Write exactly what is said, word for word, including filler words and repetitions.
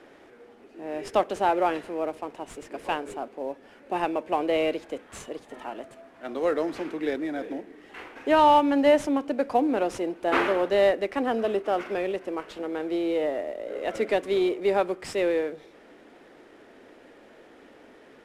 starta så här bra inför våra fantastiska fans här på, på hemmaplan. Det är riktigt, riktigt härligt. Ändå var det de som tog ledningen ett noll. Ja, men det är som att det bekommer oss inte ändå. Det, det kan hända lite allt möjligt i matcherna, men vi, jag tycker att vi, vi har vuxit och